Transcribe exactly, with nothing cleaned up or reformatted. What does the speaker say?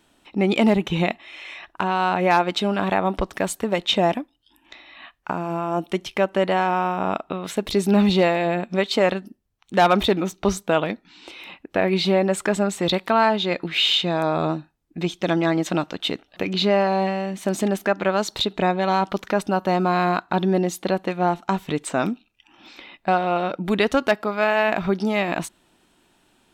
není energie. A já většinou nahrávám podcasty večer. A teďka teda se přiznám, že večer dávám přednost posteli. Takže dneska jsem si řekla, že už bych teda měla něco natočit. Takže jsem si dneska pro vás připravila podcast na téma administrativa v Africe. Bude to takové hodně